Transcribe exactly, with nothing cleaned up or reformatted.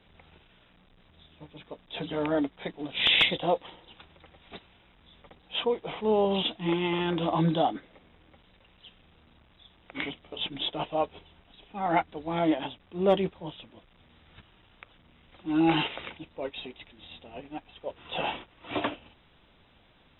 So I've just got to go around and pick all this shit up, sweep the floors, and I'm done. Just put some stuff up as far out the way as bloody possible. Uh, these bike seats can stay. That's got uh,